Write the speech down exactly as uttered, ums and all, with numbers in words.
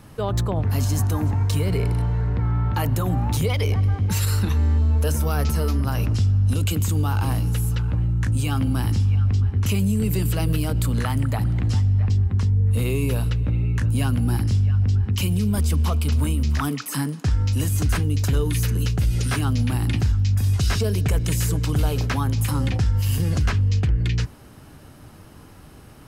dot com. I just don't get it. I don't get it. That's why I tell them, like, look into my eyes, young man. Can you even fly me out to London? Hey, uh, young man. Can you match your pocket weighing one ton? Listen to me closely, young man. Shelly got the super like one tongue.